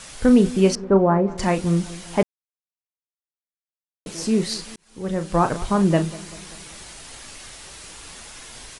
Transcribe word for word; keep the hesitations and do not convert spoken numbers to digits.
Prometheus, the wise Titan, had Zeus would have brought upon them.